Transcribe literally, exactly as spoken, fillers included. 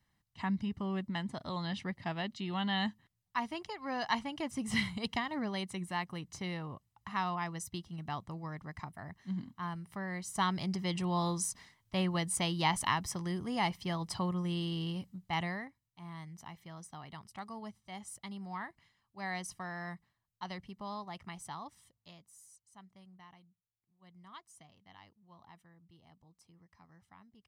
Can people with mental illness recover? Do you want to? I think it. Re- I think it's. Ex- it kind of relates exactly to how I was speaking about the word recover. Mm-hmm. Um, for some individuals, they would say, yes, absolutely. I feel totally better, and I feel as though I don't struggle with this anymore. Whereas for other people like myself, it's something that I would not say that I will ever be able to recover from, because